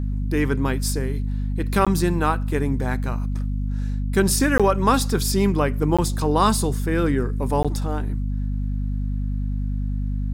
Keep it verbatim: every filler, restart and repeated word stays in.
David might say. It comes in not getting back up. Consider what must have seemed like the most colossal failure of all time.